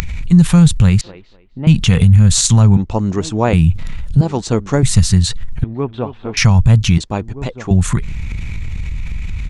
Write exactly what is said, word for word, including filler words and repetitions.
In the first place, nature in her slow and ponderous way levels her processes and rubs off her sharp edges by perpetual friction.